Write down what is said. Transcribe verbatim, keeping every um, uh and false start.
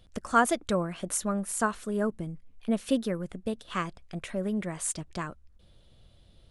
The closet door had swung softly open, and a figure with a big hat and trailing dress stepped out.